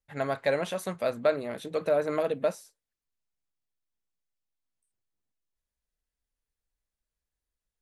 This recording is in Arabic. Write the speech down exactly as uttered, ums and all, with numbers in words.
احنا ما اتكلمناش اصلا في اسبانيا، مش انت قلت عايز المغرب بس؟